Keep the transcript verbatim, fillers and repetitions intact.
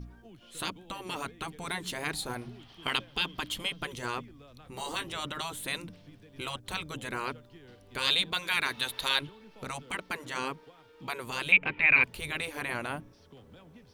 ਸਭ ਤੋਂ ਮਹੱਤਵਪੂਰਨ ਸ਼ਹਿਰ ਸਨ ਹੜੱਪਾ ਪੱਛਮੀ ਪੰਜਾਬ, ਮੋਹਨਜੋਦੜੋ ਸਿੰਧ, ਲੋਥਲ ਗੁਜਰਾਤ, ਕਾਲੀਬੰਗਾ ਰਾਜਸਥਾਨ, ਰੋਪੜ ਪੰਜਾਬ, ਬਨਵਾਲੀ ਅਤੇ ਰਾਖੀਗੜ੍ਹੀ ਹਰਿਆਣਾ।